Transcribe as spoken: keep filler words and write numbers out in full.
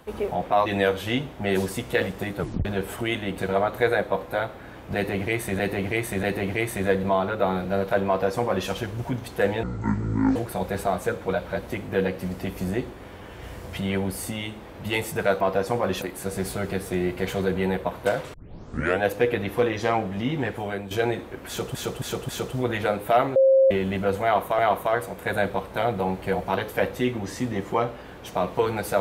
Okay. On parle d'énergie, mais aussi qualité. Tu as parlé de fruits, c'est vraiment très important d'intégrer ces intégrer, ces intégrer ces aliments-là dans, dans notre alimentation pour aller chercher beaucoup de vitamines qui sont essentielles pour la pratique de l'activité physique. Puis aussi bien s'hydrater pour aller chercher. Ça, c'est sûr que c'est quelque chose de bien important. Il y a un aspect que des fois les gens oublient, mais pour une jeune, surtout, surtout, surtout, surtout pour des jeunes femmes, les besoins en fer et en fer sont très importants. Donc, on parlait de fatigue aussi des fois. Je parle pas nécessairement